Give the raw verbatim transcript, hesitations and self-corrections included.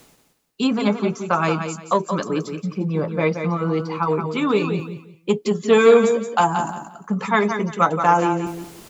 even if we decide ultimately to continue it very similarly to how we're doing, it deserves a comparison to our values